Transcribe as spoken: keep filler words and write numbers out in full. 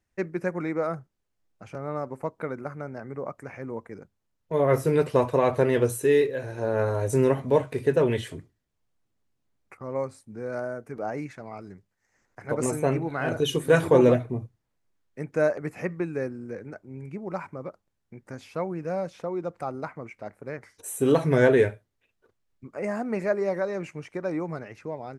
تحب تاكل ايه بقى؟ عشان انا بفكر ان احنا نعمله اكله حلوه كده. وعايزين نطلع طلعة تانية بس ايه آه عايزين نروح بارك كده ونشوي. خلاص، ده تبقى عيش يا معلم. احنا طب بس مثلا نجيبه معانا، هتشوي فراخ نجيبه ولا بقى. لحمة؟ انت بتحب ال... ال... ن- نجيبه لحمه بقى. انت الشوي ده الشوي ده بتاع اللحمه مش بتاع الفراخ. بس اللحمة غالية. يا عم غاليه غاليه مش مشكله، يوم هنعيشوها يا معلم.